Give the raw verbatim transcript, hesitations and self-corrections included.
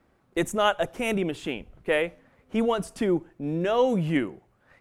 It's not a candy machine, okay? He wants to know you.